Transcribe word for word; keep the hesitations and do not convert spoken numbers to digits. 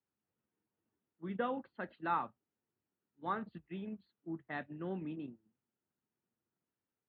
Without such love, one's dreams would have no meaning.